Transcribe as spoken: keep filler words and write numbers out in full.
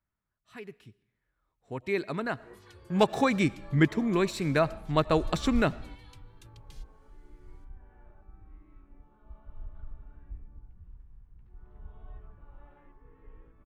ꯍꯥꯏꯔꯛꯈꯤ꯫ ꯍꯣꯇꯦꯜ ꯑꯃꯅ ꯃꯈꯣꯏꯒꯤ ꯃꯤꯊꯨꯡꯂꯣꯏꯁꯤꯡꯗ ꯃꯇꯧ ꯑꯁꯨꯝꯅ